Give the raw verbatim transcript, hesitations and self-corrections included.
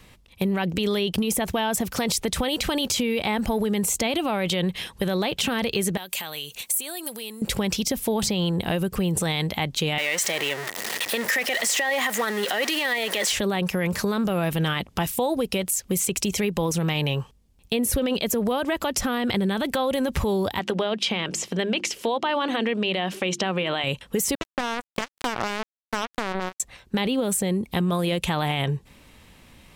In Rugby League, New South Wales have clinched the twenty twenty-two Ampol Women's State of Origin with a late try to Isabel Kelly, sealing the win twenty to fourteen over Queensland at G I O Stadium. In cricket, Australia have won the O D I against Sri Lanka in Colombo overnight by four wickets with sixty-three balls remaining. In swimming, it's a world record time and another gold in the pool at the World Champs for the mixed four by one hundred metre freestyle relay with superstars Maddie Wilson and Molly O'Callaghan.